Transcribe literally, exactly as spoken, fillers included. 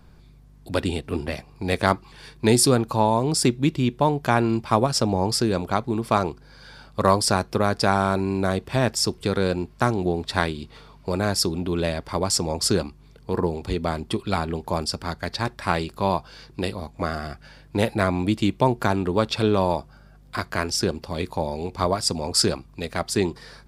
อุบัติเหตุรุนแรงนะครับในส่วนของสิบวิธีป้องกันภาวะสมองเสื่อมครับคุณผู้ฟังรองศาสตราจารย์นายแพทย์สุขเจริญตั้งวงชัยหัวหน้าศูนย์ดูแลภาวะสมองเสื่อมโรงพยาบาลจุฬาลงกรณ์สภากาชาดไทยก็ได้ออกมาแนะนำวิธีป้องกันหรือว่าชะลออาการเสื่อมถอยของภาวะสมองเสื่อมนะครับซึ่ง